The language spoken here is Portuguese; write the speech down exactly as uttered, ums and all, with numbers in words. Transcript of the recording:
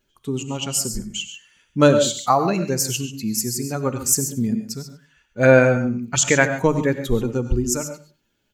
que todos nós já sabemos. Mas, além dessas notícias, ainda agora recentemente, uh, acho que era a co-diretora da Blizzard,